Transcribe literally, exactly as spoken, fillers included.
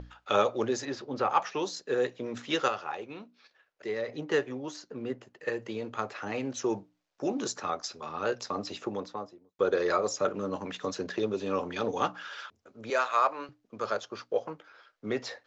Äh, und es ist unser Abschluss äh, im Viererreigen der Interviews mit äh, den Parteien zur Bundestagswahl zwanzig fünfundzwanzig. Ich muss bei der Jahreszeit immer noch mich konzentrieren, wir sind ja noch im Januar. Wir haben bereits gesprochen mit